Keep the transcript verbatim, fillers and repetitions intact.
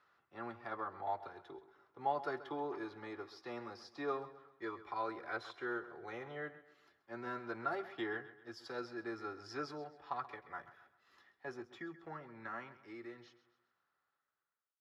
And we have our multi-tool. The multi-tool is made of stainless steel. We have a polyester lanyard. And then the knife here, it says it is a Zizzle pocket knife. It has a two point nine eight inch